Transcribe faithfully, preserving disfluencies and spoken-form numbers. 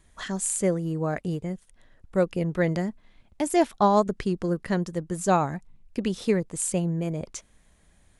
"How silly you are, Edith," broke in Brenda, "as if all the people who come to the bazaar could be here at the same minute."